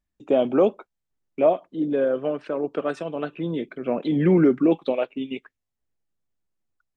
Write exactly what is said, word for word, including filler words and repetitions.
un bloc. Là, ils euh, vont faire l'opération dans la clinique. Genre, ils louent le bloc dans la clinique.